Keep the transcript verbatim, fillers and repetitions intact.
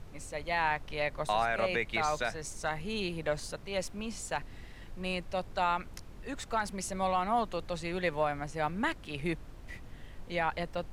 missä jääkiekossa, skeittauksessa, hiihdossa, ties missä. Niin tota, yksi kans, missä me ollaan oltu tosi ylivoimaisia, on mäkihyppy. Ja, ja tota,